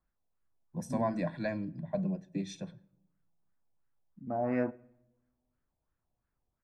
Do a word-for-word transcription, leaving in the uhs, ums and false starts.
بس طبعا دي أحلام لحد ما تبتدي تشتغل. ما هي